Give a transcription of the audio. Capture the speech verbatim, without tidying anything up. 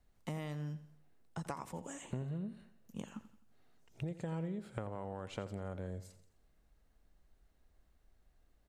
in a thoughtful way. Mm-hmm. Yeah. Nika, how do you feel about award shows nowadays?